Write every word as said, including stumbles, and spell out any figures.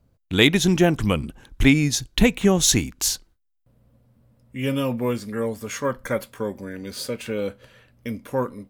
Ladies and gentlemen, please take your seats. You know, boys and girls, the Shortcuts program is such a important